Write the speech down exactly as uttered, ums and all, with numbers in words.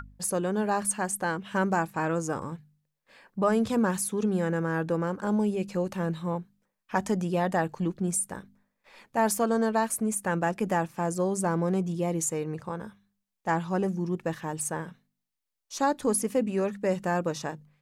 سالن رقص هستم هم بر فراز آن. با اینکه محصور میان مردمم اما یکه و تنها. حتی دیگر در کلوب نیستم. در سالن رقص نیستم بلکه در فضا و زمان دیگری سیر میکنم. در حال ورود به خلسه‌ام. شاید توصیف بیورک بهتر باشد.